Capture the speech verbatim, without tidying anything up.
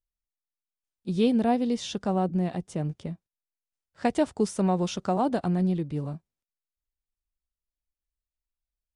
Ей нравились шоколадные оттенки. Хотя вкус самого шоколада она не любила.